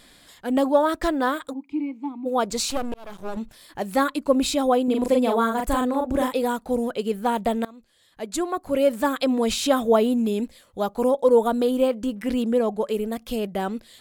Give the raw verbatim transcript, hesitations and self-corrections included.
Naguo wa kana gukire thaa mugwanja cia miaraho thaa ikumi cia hwaini muthenya wa gatano mbura igakorwo igithandana. Juma kuri thaa imwe cia hwaini ugakorwo urugameire degree mirongo iri na kenda